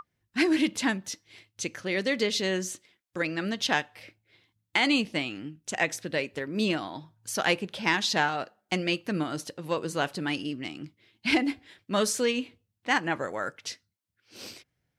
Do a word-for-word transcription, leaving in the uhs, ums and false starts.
I would attempt to clear their dishes, bring them the check, anything to expedite their meal so I could cash out and make the most of what was left of my evening. And mostly, that never worked.